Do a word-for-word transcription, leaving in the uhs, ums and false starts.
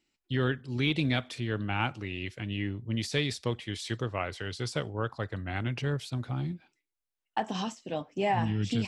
you're leading up to your mat leave, and you, when you say you spoke to your supervisor, is this at work like a manager of some kind? At the hospital, yeah. He just...